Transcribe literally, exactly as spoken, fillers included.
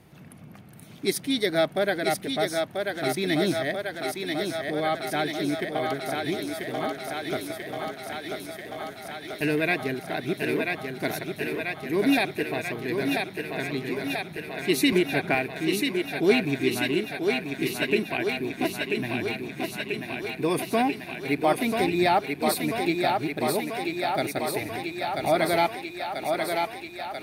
इसकी जगह पर अगर आपके पास जगह पर अगर इसी नहीं है इसी नहीं है तो आप दालचीनी के पाउडर का भी इस्तेमाल कर सकते हो। एलोवेरा जेल का भी एलोवेरा जेल कर सकते हो। जो भी आपके पास अवेलेबल कर लीजिएगा। किसी भी प्रकार की किसी भी कोई भी बीमारी कोई भी सेटिंग पार्ट के ऊपर नहीं होगी। दोस्तों, रिपोर्टिंग के लिए आप इस मिट्टी का भी प्रयोग कर सकते हैं। और अगर आप और अगर आप